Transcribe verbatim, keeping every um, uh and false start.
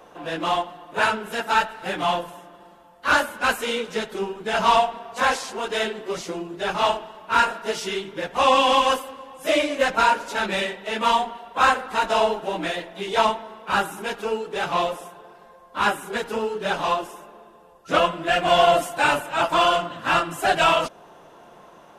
به ما رمز فتح ماست، از بسیج توده ها چشم و دل گشوده ها ارتشی به پاست، زیر پرچم امام بر تداوم قیام عزم توده هاست، عزم توده هاست. جمله ماست از افان هم صدا